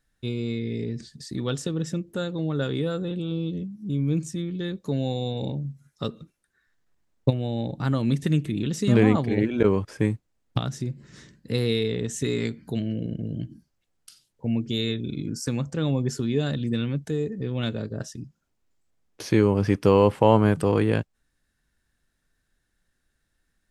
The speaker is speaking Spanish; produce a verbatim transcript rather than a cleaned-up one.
eh, s- igual se presenta como la vida del Invencible, como, ah, como, ah, no, Mister Increíble se Del llamaba, po. increíble, vos, sí. Ah, sí. Eh, se, como, como que el- se muestra como que su vida literalmente es una caca, así. Sí, vos, así todo fome, todo ya.